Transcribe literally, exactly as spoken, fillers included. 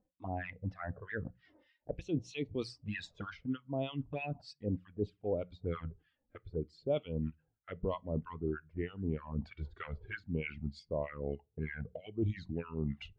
my entire career. Episode six was the assertion of my own thoughts, and for this full episode, episode seven, I brought my brother Jeremy on to discuss his management style and all that he's learned